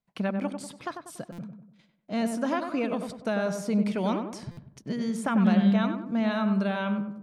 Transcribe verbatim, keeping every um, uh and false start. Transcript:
brottsplatsen. Så det här sker ofta synkront i samverkan med andra